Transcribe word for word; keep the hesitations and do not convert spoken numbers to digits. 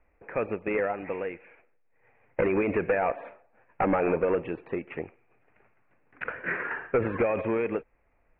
because of their unbelief. And he went about among the villagers teaching. This is God's word. Let's